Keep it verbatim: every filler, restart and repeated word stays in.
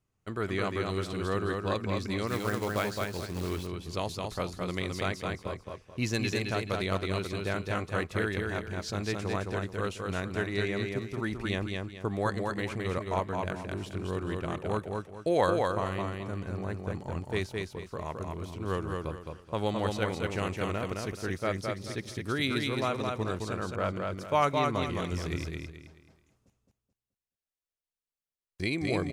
Member of the Auburn Lewiston Rotary Club, and he's the owner of Rainbow Bicycles in Lewiston. He's also the president of the main cycling club. He's in today talking about the Auburn Lewiston downtown criteria happening Sunday, July thirty-first from nine thirty a m to three p m For more information, go to auburn dash lewiston rotary dot org or find them and like them on Facebook for Auburn Lewiston Rotary Club. I'll have one more segment with John coming up at six thirty-five and sixty-six degrees. We're live in the corner of Center and Bradman. It's foggy and muggy on the Z. Z more.